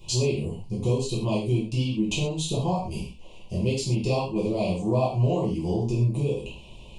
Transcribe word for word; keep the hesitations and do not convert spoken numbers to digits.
Later, the ghost of my good deed returns to haunt me, and makes me doubt whether I have wrought more evil than good.